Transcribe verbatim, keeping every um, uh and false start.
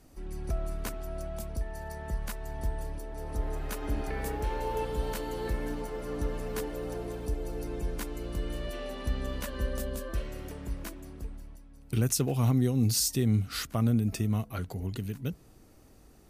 Letzte Woche haben wir uns dem spannenden Thema Alkohol gewidmet.